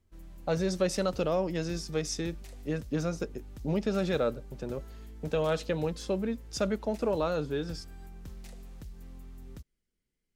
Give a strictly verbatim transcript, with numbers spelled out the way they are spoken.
às vezes vai ser natural e às vezes vai ser exa- muito exagerada, entendeu? Então eu acho que é muito sobre saber controlar, às vezes,